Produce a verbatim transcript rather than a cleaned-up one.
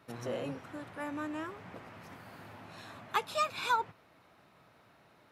to include Grandma now? I can't help